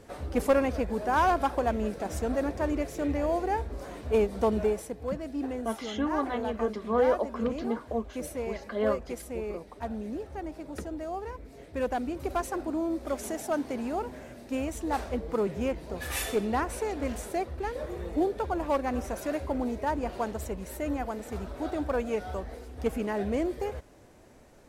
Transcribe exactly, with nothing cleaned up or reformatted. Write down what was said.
que fueron ejecutadas bajo la administración de nuestra dirección de obra, eh, donde se puede dimensionar la cantidad de dinero que se, que se administra en ejecución de obra, pero también que pasan por un proceso anterior, que es la, el proyecto que nace del SECPLAN junto con las organizaciones comunitarias cuando se diseña, cuando se discute un proyecto que finalmente